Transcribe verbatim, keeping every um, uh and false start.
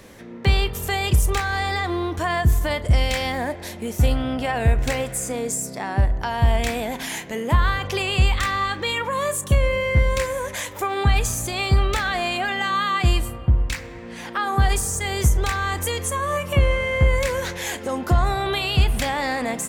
Big fake smile and perfect air. You think you're a pretty star, but likely I've been rescued from wasting my life. I was so smart to tell you, don't call me the next